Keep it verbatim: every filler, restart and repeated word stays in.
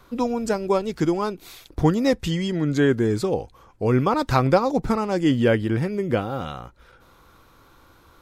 한동훈 장관이 그동안 본인의 비위 문제에 대해서 얼마나 당당하고 편안하게 이야기를 했는가.